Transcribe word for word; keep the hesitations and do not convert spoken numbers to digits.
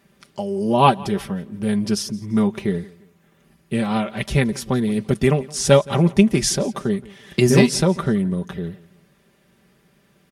a lot different than just milk here. Yeah, I, I can't explain it, but they don't sell. I don't think they sell Korean. Is they it, don't sell Korean milk here.